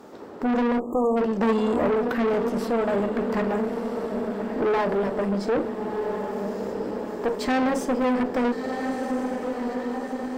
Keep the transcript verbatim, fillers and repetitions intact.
पुरणपोळी, दही आणि खाण्याचा सोडा या पिठाला लागला पाहिजे. तर छान असं हे हाताने